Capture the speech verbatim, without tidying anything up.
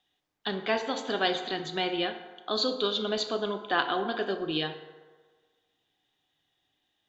En cas dels treballs transmèdia, els autors només poden optar a una categoria.